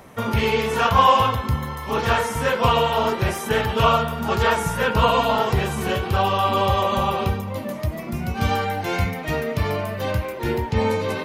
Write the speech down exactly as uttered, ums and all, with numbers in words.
بی زبان خجسته باد استقلال، خجسته باد استقلال.